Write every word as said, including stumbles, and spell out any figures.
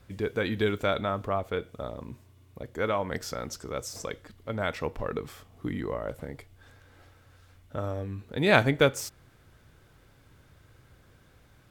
you did, that you did with that nonprofit, um, like that all makes sense because that's like a natural part of who you are, I think. Um, and yeah, I think that's